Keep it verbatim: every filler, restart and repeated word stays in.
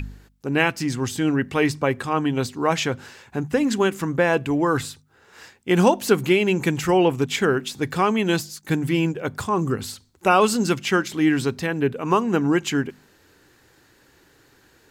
The Nazis were soon replaced by communist Russia, and things went from bad to worse. In hopes of gaining control of the church, the communists convened a congress. Thousands of church leaders attended, among them Richard.